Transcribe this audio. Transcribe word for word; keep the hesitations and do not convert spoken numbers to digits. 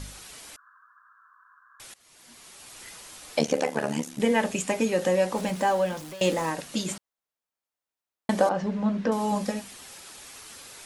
Es que te acuerdas del artista que yo te había comentado, bueno, de la artista, hace un montón, que